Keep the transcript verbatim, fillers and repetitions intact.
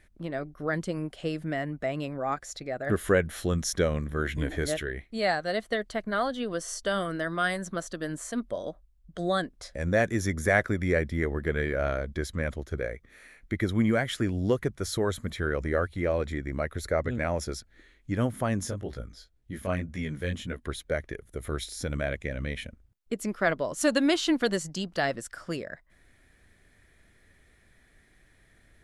you know, grunting cavemen banging rocks together. The Fred Flintstone version of history. Yeah, that if their technology was stone, their minds must have been simple, blunt. And that is exactly the idea we're going to uh, dismantle today. Because when you actually look at the source material, the archaeology, the microscopic mm. analysis, you don't find simpletons. You find the invention of perspective, the first cinematic animation. It's incredible. So the mission for this deep dive is clear.